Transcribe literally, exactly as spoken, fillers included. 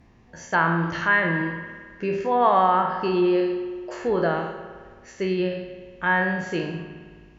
some time before he could see anything.